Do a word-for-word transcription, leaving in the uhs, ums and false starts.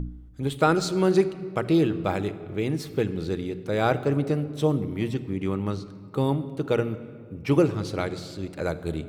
ہندوستانس منٛز أکۍ پٹیل بہلہِ وینس فِلمہِ ذٔریعہٕ تیار کٔرمٕتین ژۄن میوٗزک ویڈیوَن منٛز کٲم تہٕ کٔرٕن جُگل ہنسراجَس سۭتۍ اداکٲری۔